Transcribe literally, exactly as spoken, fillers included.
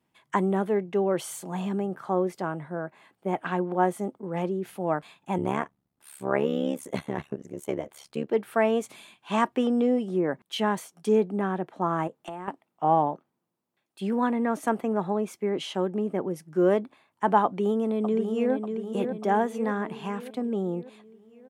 Another door slamming closed on her that I wasn't ready for. And that phrase, I was going to say that stupid phrase, Happy New Year, just did not apply at all. Do you want to know something the Holy Spirit showed me that was good about being in a new year? It does not have to mean